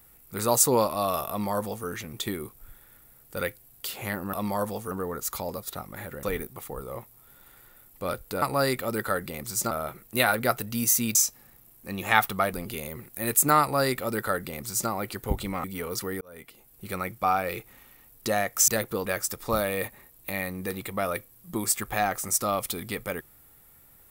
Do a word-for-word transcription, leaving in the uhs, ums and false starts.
There's also a, a Marvel version too that I can't remember. A Marvel remember what it's called off the top of my head. Right? Played it before though, but uh, not like other card games. It's not. Uh, yeah, I've got the D C, and you have to buy the game, and it's not like other card games. It's not like your Pokemon, Yu-Gi-Ohs, where you like you can like buy decks, deck build decks to play, and then you can buy like booster packs and stuff to get better.